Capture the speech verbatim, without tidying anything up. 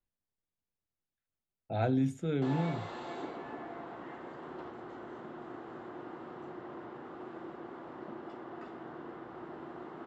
Ah, listo de una.